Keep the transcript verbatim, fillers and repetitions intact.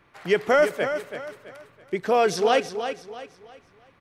You're perfect. You're perfect. Because, because like, like, like, like